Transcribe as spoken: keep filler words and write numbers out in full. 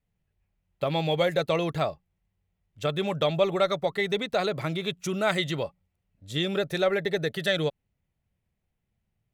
ତମ ମୋବାଇଲଟା ତଳୁ ଉଠାଅ । ଯଦି ମୁଁ ଡମ୍ବଲଗୁଡ଼ାକ ପକେଇଦେବି, ତା'ହେଲେ ଭାଙ୍ଗିକି ଚୂନା ହେଇଯିବ । ଜିମ୍‌ରେ ଥିଲାବେଳେ ଟିକେ ଦେଖିଚାହିଁ ରୁହ ।